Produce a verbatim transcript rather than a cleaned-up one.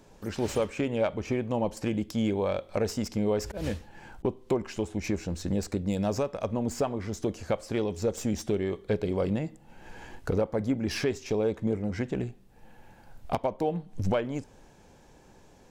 Пришло сообщение об очередном обстреле Киева российскими войсками. Вот только что случившемся несколько дней назад, одном из самых жестоких обстрелов за всю историю этой войны, когда погибли шесть человек мирных жителей, а потом в больнице